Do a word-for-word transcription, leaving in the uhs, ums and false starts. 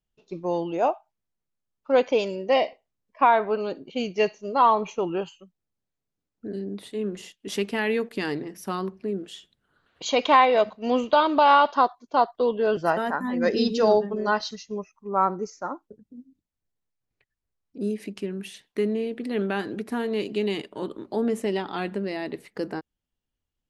gibi oluyor. Proteini de karbonhidratını da almış oluyorsun. Hmm, şeymiş. Şeker yok yani. Sağlıklıymış. Şeker yok. Muzdan bayağı tatlı tatlı oluyor zaten. Hani Zaten böyle iyice geliyor, evet. olgunlaşmış muz kullandıysan. İyi fikirmiş. Deneyebilirim. Ben bir tane gene o, o mesela Arda veya Refika'dan